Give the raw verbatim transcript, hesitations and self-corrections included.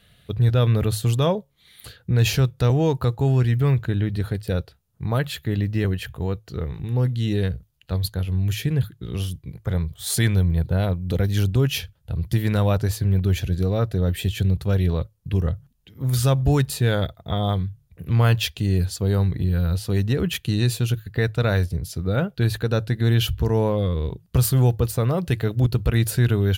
Вот недавно рассуждал насчет того, какого ребенка люди хотят, мальчика или девочку. Вот многие, там, скажем, мужчины, прям сына мне, да, родишь дочь, там, ты виновата, если мне дочь родила, ты вообще что натворила, дура. В заботе о мальчике своем и о своей девочке есть уже какая-то разница, да? То есть, когда ты говоришь про, про своего пацана, ты как будто проецируешь